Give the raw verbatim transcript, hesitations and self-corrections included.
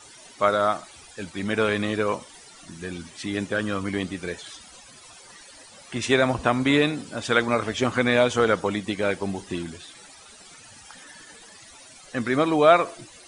para el primero de enero del siguiente año dos mil veintitrés. Quisiéramos también hacer alguna reflexión general sobre la política de combustibles. En primer lugar,